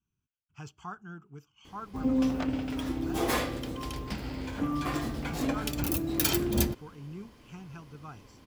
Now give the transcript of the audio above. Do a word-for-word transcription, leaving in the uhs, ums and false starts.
has partnered with hardware for a new handheld device